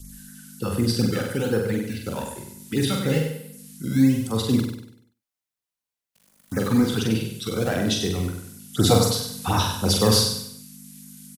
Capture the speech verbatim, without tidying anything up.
Da findest du einen Bergführer, der bringt dich da auf. Jetzt okay, hast du ihn. Da kommen wir jetzt wahrscheinlich zu eurer Einstellung. Du sagst, ach, weißt du was?